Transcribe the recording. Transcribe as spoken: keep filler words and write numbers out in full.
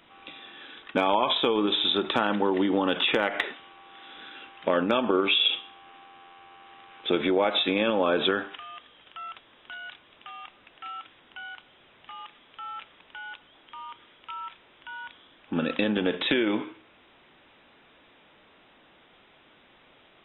Now also, this is a time where we want to check our numbers. So if you watch the analyzer, I'm going to end in a two.